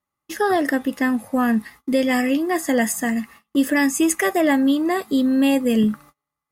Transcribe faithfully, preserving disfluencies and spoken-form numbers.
Hijo del capitán Juan de la Reina Salazar y Francisca de la Mina y Medel.